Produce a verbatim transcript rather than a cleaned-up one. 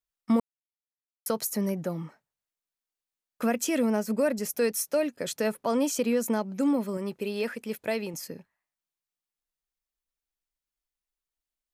Мой собственный дом. Квартиры у нас в городе стоят столько, что я вполне серьезно обдумывала, не переехать ли в провинцию.